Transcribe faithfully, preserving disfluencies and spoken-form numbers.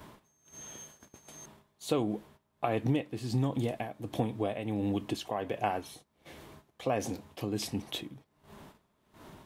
So, I admit this is not yet at the point where anyone would describe it as pleasant to listen to.